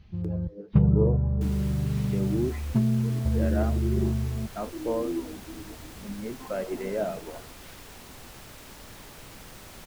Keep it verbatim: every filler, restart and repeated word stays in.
ngo Yewushi Yalamu na Kore mu myitwarire yabo